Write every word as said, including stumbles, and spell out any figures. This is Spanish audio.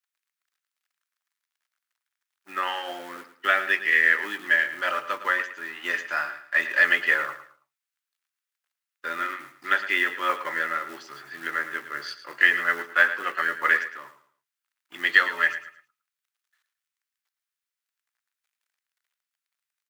No, en plan de que, uy, me, me retoco esto y ya está, ahí, ahí me quedo. O sea, no, no es que yo pueda cambiarme de gustos, simplemente pues, ok, no me gusta esto, lo cambio por esto y me quedo con esto.